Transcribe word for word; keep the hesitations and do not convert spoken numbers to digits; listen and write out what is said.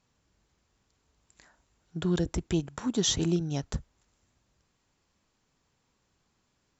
дура ты петь будешь или нет